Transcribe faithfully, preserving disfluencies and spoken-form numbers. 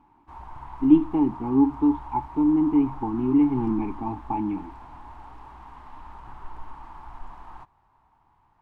Lista de productos actualmente disponibles en el mercado español.